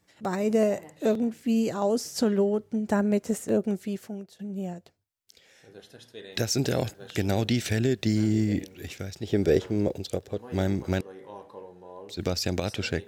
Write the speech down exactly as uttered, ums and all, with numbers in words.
beide irgendwie auszuloten, damit es irgendwie funktioniert. Das sind ja auch genau die Fälle, die, ich weiß nicht in welchem unserer Pod, mein, mein Sebastian Bartuschek